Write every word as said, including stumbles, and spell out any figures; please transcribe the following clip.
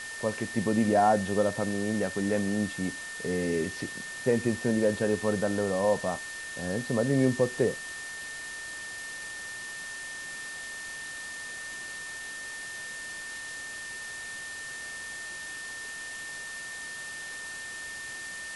qualche tipo di viaggio con la famiglia, con gli amici, e si, se hai intenzione di viaggiare fuori dall'Europa, eh, insomma dimmi un po' te.